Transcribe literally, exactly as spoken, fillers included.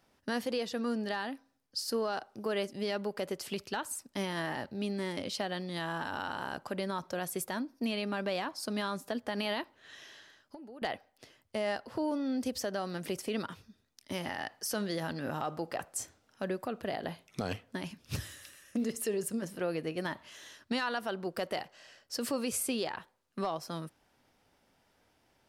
Men för er som undrar så går det, vi har bokat ett flyttlass. Eh, min kära nya koordinatorassistent nere i Marbella som jag har anställt där nere. Hon bor där. Eh, hon tipsade om en flyttfirma eh, som vi har nu har bokat. Har du koll på det eller? Nej. Nej. Du ser ut som ett frågetecken här. Men jag har i alla fall bokat det. Så får vi se vad som